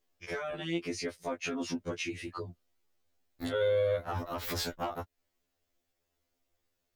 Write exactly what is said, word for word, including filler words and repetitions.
Oceani che si affacciano sul Pacifico. Eh, a, a, a,